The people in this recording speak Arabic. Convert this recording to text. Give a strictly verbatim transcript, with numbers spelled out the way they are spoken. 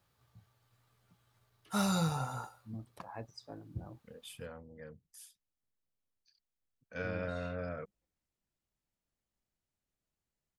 ما كنت حاسس فعلا من الأول. ماشي يا عم جامد. ماشي. آه